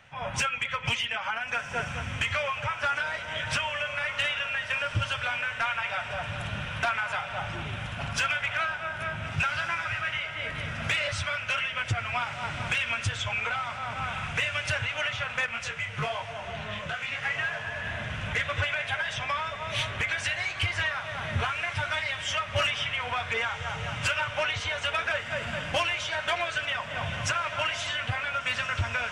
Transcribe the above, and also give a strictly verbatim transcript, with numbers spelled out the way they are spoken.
जों बेखौ बुजिनो हानांगोन बेखौ ओंखाम जानाय जौ लोंनाय दै लोंनायजोंनो फोजोबलांनो दा नागा दा नाजा जोङो बेखौ नाजानाङा बेबायदि बे एसेबां गोरलै बाथ्रा नङा बे मोनसे संग्राम बे मोनसे रिभलिउसन बे मोनसे बिप्लब दा बेनिखायनो बेबो फैबाय थानाय समाव बेखौ जेरैखि जाया लांनो थाखाय एबसुआ पलिसिनि अभाब गैया जोंहा पलिसिया जोबाखै पलिसिया दङ जोंनियाव जा पलिसिजों थांनांगोन बेजोंनो थांगोन